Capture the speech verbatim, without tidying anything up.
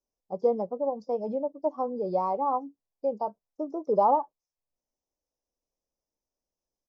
ở trên là có cái bông sen, ở dưới nó có cái thân dài dài đó không, cái người ta tước tước từ đó đó.